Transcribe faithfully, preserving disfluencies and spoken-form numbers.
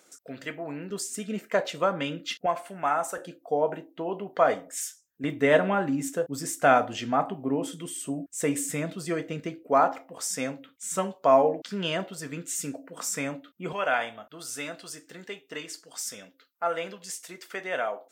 contribuindo significativamente com a fumaça que cobre todo o país. Lideram a lista os estados de Mato Grosso do Sul, seiscentos e oitenta e quatro por cento, São Paulo, quinhentos e vinte e cinco por cento e Roraima, duzentos e trinta e três por cento. Além do Distrito Federal,